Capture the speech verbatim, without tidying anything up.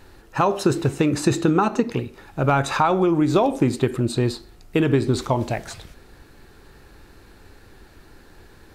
helps us to think systematically about how we'll resolve these differences in a business context.